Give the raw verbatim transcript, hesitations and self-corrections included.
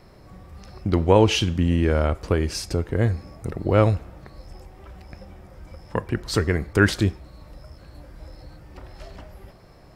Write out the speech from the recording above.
The well should be uh, placed. Okay, got a well. Before people start getting thirsty.